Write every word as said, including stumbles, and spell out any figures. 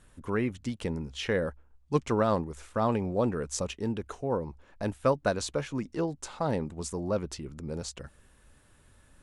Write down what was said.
grave deacon in the chair, looked around with frowning wonder at such indecorum, and felt that especially ill-timed was the levity of the minister.